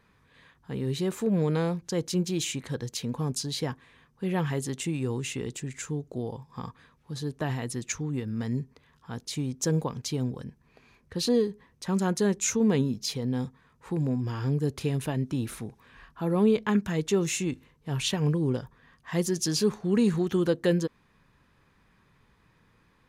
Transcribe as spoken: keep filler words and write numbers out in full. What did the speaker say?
有一些父母呢，在经济许可的情况之下，会让孩子去游学、去出国，或是带孩子出远门，去增广见闻。可是常常在出门以前呢，父母忙得天翻地覆，好容易安排就绪，要上路了，孩子只是糊里糊涂的跟着。